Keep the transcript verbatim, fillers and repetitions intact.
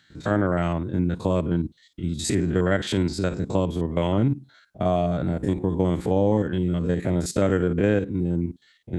turnaround in the club, and you see the directions that the clubs were going. Uh, and I think we're going forward, and, you know, they kind of stuttered a bit, and then, you